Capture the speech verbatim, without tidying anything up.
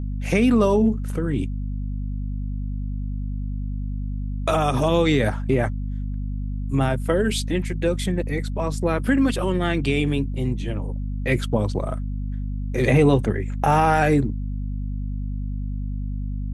Halo three. Uh, oh yeah, yeah. My first introduction to Xbox Live, pretty much online gaming in general. Xbox Live. Halo three. I